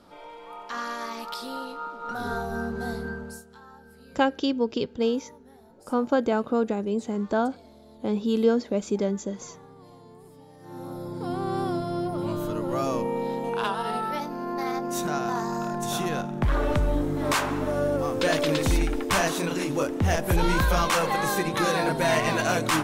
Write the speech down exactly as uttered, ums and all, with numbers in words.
Kaki Bukit Place, ComfortDelGro Driving Centre, and Helios Residences. Back in the seat, passionately, what happened to me? Found love with the city, good and the bad and the ugly.